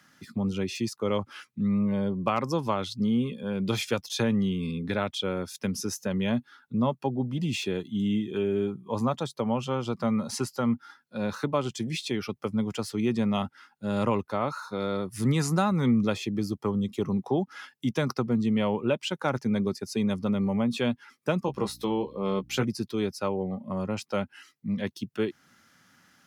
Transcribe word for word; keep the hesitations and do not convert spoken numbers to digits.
ich mądrzejsi, skoro bardzo ważni, doświadczeni gracze w tym systemie no, pogubili się i y, oznaczać to może, że ten system y, chyba rzeczywiście już od pewnego czasu jedzie na y, rolkach y, w nieznanym dla siebie zupełnie kierunku i ten, kto będzie miał lepsze karty negocjacyjne w danym momencie, ten po prostu y, przelicytuje całą resztę ekipy.